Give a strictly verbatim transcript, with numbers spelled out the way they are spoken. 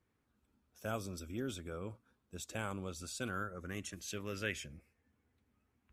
Thousands of years ago, this town was the center of an ancient civilization.